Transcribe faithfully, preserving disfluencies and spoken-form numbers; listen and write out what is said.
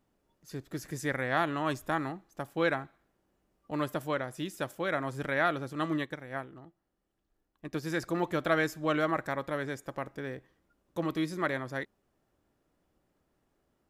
Es que, es que si es real, ¿no? Ahí está, ¿no? Está fuera. O no está fuera. Sí, está fuera, no es real. O sea, es una muñeca real, ¿no? Entonces es como que otra vez vuelve a marcar otra vez esta parte de... Como tú dices, Mariano, o sea...